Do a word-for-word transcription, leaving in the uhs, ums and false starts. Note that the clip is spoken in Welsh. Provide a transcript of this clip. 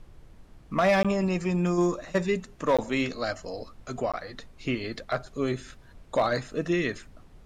Mae angen iddyn nhw hefyd brofi lefel y gwaed hyd at wyth gwaith y dydd.